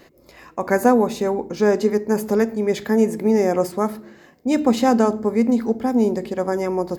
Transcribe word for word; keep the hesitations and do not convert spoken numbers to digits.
Okazało się, że dziewiętnastoletni mieszkaniec gminy Jarosław nie posiada odpowiednich uprawnień do kierowania motocykletem.